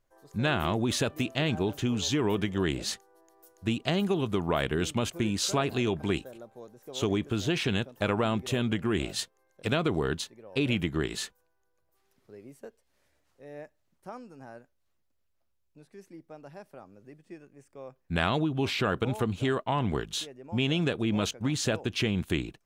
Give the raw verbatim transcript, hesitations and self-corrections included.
Now we set the angle to zero degrees. The angle of the riders must be slightly oblique, so we position it at around ten degrees. In other words, eighty degrees. Now we will sharpen from here onwards, meaning that we must reset the chain feed.